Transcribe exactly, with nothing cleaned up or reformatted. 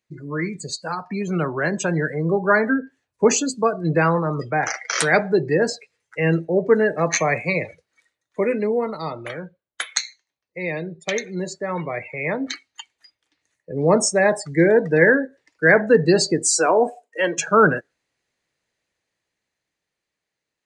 degree to stop using a wrench on your angle grinder, push this button down on the back, grab the disc, and open it up by hand. Put a new one on there, and tighten this down by hand. And once that's good there, grab the disc itself and turn it.